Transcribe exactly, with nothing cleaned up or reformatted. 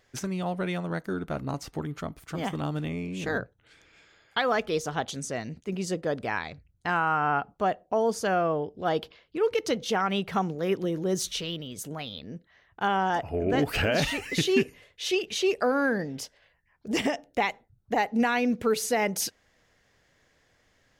Isn't he already on the record about not supporting Trump if Trump's yeah, the nominee? Sure. I like Asa Hutchinson. think he's a good guy. Uh, but also, like, you don't get to Johnny-come-lately Liz Cheney's lane. Uh, okay. She, she she she earned that that that nine percent